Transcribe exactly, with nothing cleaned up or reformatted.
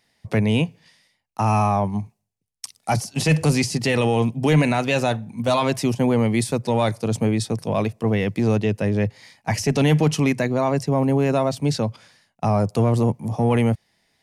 a, a všetko zistíte, lebo budeme nadviazať, veľa vecí už nebudeme vysvetľovať, ktoré sme vysvetľovali v prvej epizóde, takže ak ste to nepočuli, tak veľa vecí vám nebude dávať smysl. Ale to vám hovoríme